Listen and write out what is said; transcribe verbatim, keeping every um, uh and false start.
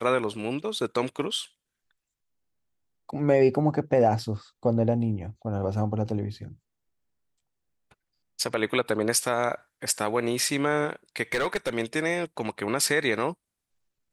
Guerra de los Mundos de Tom Cruise. Me vi como que pedazos cuando era niño, cuando la pasaban por la televisión. Esa película también está, está buenísima, que creo que también tiene como que una serie, ¿no?